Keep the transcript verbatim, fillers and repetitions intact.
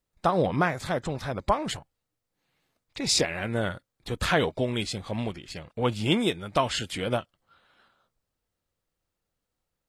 当我卖菜种菜的帮手，这显然呢就太有功利性和目的性。我隐隐的倒是觉得